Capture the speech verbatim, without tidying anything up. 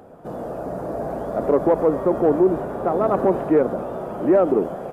Trocou a posição com o Nunes, que está lá na ponta esquerda. Leandro.